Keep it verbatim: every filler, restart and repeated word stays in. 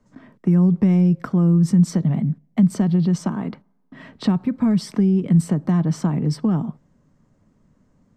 the Old Bay, cloves, and cinnamon, and set it aside. Chop your parsley and set that aside as well.